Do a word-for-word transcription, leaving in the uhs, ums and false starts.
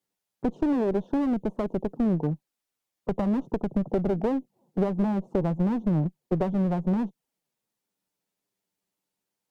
Почему я решила написать эту книгу? Потому что, как никто другой, я знаю все возможное и даже невозможное.